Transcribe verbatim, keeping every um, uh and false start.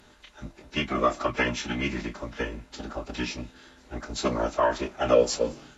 People who have complained should immediately complain to the Competition and Consumer Authority, and also